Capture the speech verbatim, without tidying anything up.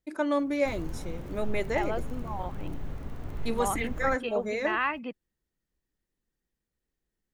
Fica no ambiente, meu medo é Elas esse. morrem. E você Morrem viu elas porque o morrer? vinagre